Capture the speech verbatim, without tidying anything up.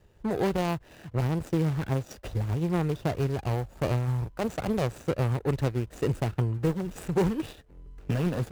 Oder waren Sie als kleiner Michael auch äh, ganz anders äh, unterwegs in Sachen Berufswunsch? Nein, also